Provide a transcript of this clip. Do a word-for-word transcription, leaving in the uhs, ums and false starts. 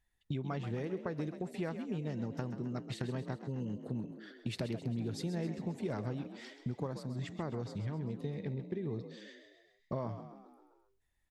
E o mais velho, o pai dele confiava em mim, né? Não tá andando na pista ali, mas tá com, com... estaria comigo assim, né? Ele confiava. Aí meu coração disparou, assim. Realmente é, é muito perigoso. Ó,